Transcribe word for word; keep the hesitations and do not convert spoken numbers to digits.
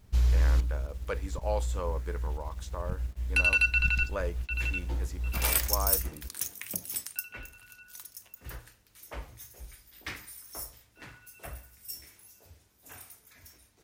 and uh, but he's also a bit of a rock star, you know, like he because he performs live. And